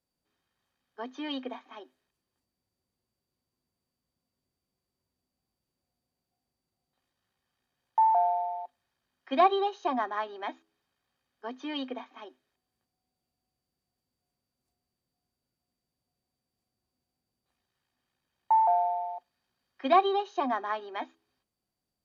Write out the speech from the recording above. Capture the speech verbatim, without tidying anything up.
ご注意ください。下り列車が参ります。ご注意ください。下り列車が参ります。